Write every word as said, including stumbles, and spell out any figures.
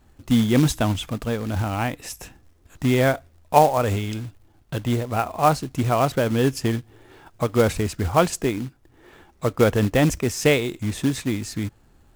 de hjemmestavnsfordrevne har rejst. De er over det hele, og de, var også, de har også været med til at gøre Slesvig-Holsten og gøre den danske sag i Sydslesvig